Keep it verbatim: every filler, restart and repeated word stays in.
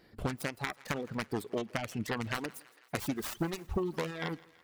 points on top, kind of looking like those old-fashioned German helmets. I see the swimming pool there,